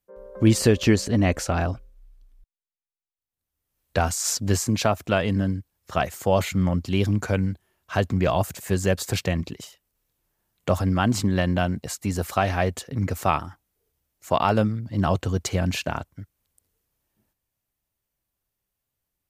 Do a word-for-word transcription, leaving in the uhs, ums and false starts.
Researchers in Exile. Dass WissenschaftlerInnen frei forschen und lehren können, halten wir oft für selbstverständlich. Doch in manchen Ländern ist diese Freiheit in Gefahr, vor allem in autoritären Staaten.